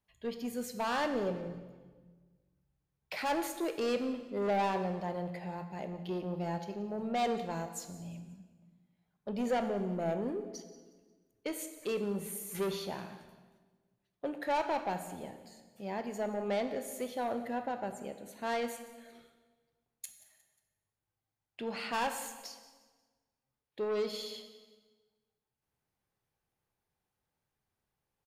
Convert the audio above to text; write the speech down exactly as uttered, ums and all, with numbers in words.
Durch dieses Wahrnehmen kannst du eben lernen, deinen Körper im gegenwärtigen Moment wahrzunehmen. Und dieser Moment ist eben sicher und körperbasiert. Ja, dieser Moment ist sicher und körperbasiert. Das heißt, du hast durch